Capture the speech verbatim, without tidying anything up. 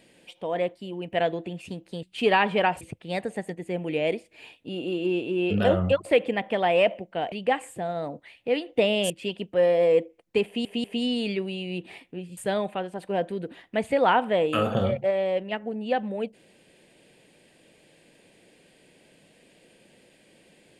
História que o imperador tem sim que tirar a geração de quinhentas e sessenta e seis mulheres. E, e- e- e eu, eu Não. sei que naquela época, ligação, eu entendo, tinha que eh, ter fi- fi- filho e, e são, fazer essas coisas tudo. Mas sei lá, velho, Aham. me agonia muito